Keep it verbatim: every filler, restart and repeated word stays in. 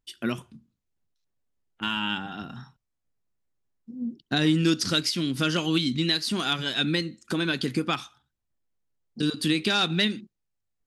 Alors, à, à une autre action. Enfin, genre, oui, l'inaction amène quand même à quelque part. De tous les cas, même.